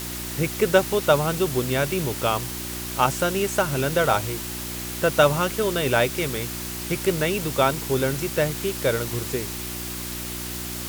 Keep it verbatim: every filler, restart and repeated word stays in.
हिकु दफ़ो तव्हां जो बुनियादी मुक़ामु आसानीअ सां हलंदड़ आहे, त तव्हां खे उन इलाइक़े में हिक नईं दुकान खोलण जी तहक़ीक़ करणु घुरिजे।